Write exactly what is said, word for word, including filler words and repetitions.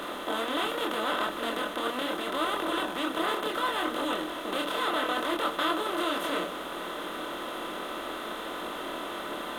অনলাইনে দেওয়া আপনাদের পণ্যের বিবরণগুলো বিভ্রান্তিকর আর ভুল। দেখে আমার মাথায় তো আগুন জ্বলছে।